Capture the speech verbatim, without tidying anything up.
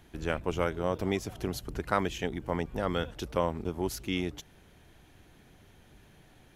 Działa pożaru to miejsce, w którym spotykamy się i upamiętniamy, czy to wózki,